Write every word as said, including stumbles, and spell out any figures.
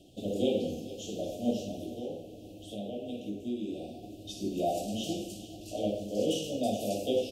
Καταλαβαίνετε εξ βαθμού σημαντικό στο να βάλουμε κριτήρια στη διάγνωση, αλλά να μπορέσουμε να θεραπεύσουμε